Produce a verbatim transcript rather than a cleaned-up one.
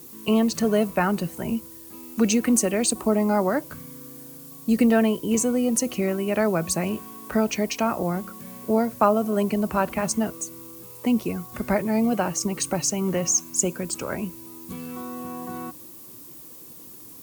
and to live bountifully. Would you consider supporting our work? You can donate easily and securely at our website, pearl church dot org, or follow the link in the podcast notes. Thank you for partnering with us in expressing this sacred story.